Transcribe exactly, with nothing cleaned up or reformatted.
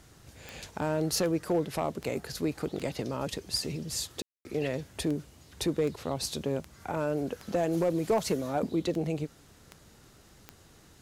And so we called the fire brigade because we couldn't get him out. It was, he was, too, you know, too too big for us to do. And then when we got him out, we didn't think he